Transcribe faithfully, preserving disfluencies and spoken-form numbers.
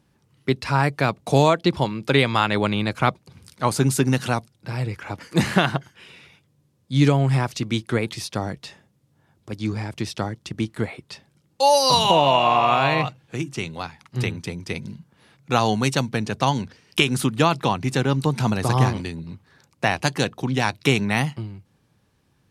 ปิดท้ายกับโค้ดที่ผมเตรียมมาในวันนี้นะครับเอาซึ้งๆนะครับได้เลยครับ You don't have to be great to start but you have to start to be great โอ้ยเฮ้ยเจ๋งว่ะเจ๋งเจ๋งเจ๋งเราไม่จำเป็นจะต้องเก่งสุดยอดก่อนที่จะเริ่มต้นทำอะไรสักอย่างหนึ่งแต่ถ้าเกิดคุณอยากเก่งนะ